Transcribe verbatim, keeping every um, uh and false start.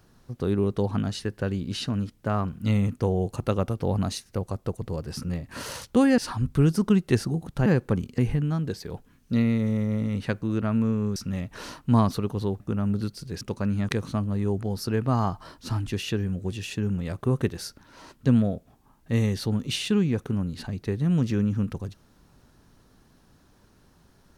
あといろいろとお話してたり、一緒に行った、えー、と方々とお話してて分かったことはですね、どうやらサンプル作りってすごく大変やっぱり大変なんですよ。えー、ひゃくグラム ですね。まあそれこそグラムずつですとかにひゃくお客さんが要望すればさんじゅっしゅるいもごじゅっしゅるいも焼くわけです。でも、えー、そのいっしゅるい焼くのに最低でもじゅうにふんとか